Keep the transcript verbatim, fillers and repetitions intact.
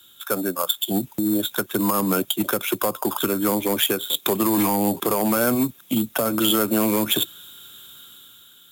skandynawski. Niestety mamy kilka przypadków, które wiążą się z podróżą promem i także wiążą się z